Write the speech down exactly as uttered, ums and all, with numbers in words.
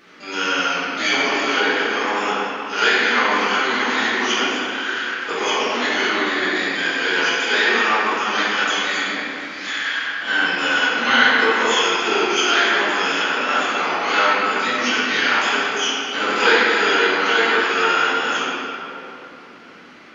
Hem, bijzondere vertrekken. We hadden rekening gehouden met een groei van vier procent. Dat was ongeveer de groei die we in tweeduizend twee hadden gehad op de gemeenteraadsverkiezingen. En, uh, maar dat was te bescheiden, want we zijn daarna uitgekomen op ruim tien procent meer raadzetels. En dat betekent uh, concreet dat we uh,